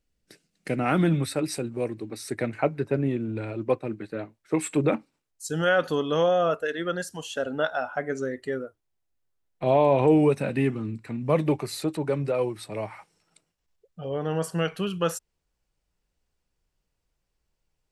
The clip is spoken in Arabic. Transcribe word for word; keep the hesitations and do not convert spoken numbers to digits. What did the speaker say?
كان عامل مسلسل برضه، بس كان حد تاني ال- البطل بتاعه، شفته ده؟ سمعته، اللي هو تقريبا اسمه الشرنقة حاجة زي كده. اه هو تقريبا كان برضه قصته جامدة قوي بصراحة. هو انا ما سمعتوش بس